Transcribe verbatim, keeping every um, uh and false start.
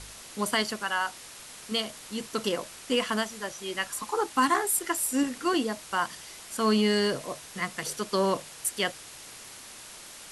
もう最初からね、言っとけよっていう話だし、なんかそこのバランスがすごいやっぱ、そういう、おなんか人と付き合っ